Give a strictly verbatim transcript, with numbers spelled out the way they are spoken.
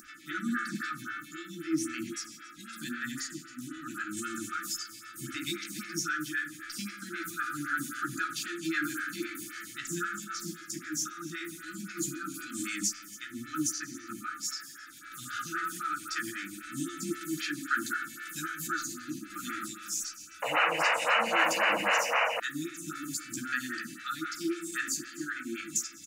Always neat, even makes it more than one device. With the H P Design Jet T three five hundred Production E M F D, it's now possible to consolidate all these workflow needs in one single device. A high-productivity, multi-function printer that offers low running costs, handles higher tasks, and meets the most demanding I T and security needs.